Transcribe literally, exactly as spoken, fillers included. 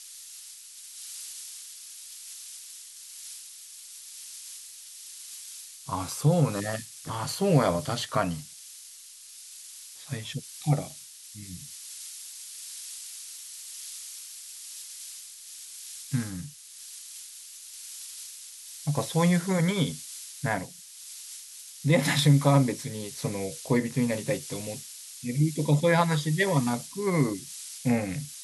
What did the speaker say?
あ、そうね。あ、そうやわ、確かに。最初から。うん。うん。なんかそういう風に、なんやろ。出会った瞬間は別にその恋人になりたいって思ってるとかそういう話ではなく、うん。